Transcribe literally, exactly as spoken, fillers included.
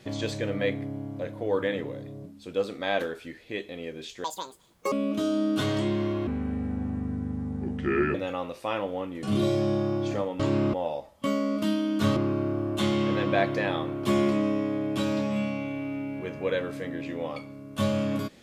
it's just going to make a chord anyway. So it doesn't matter if you hit any of the strings. Okay. And then on the final one, you strum them all. And then back down with whatever fingers you want.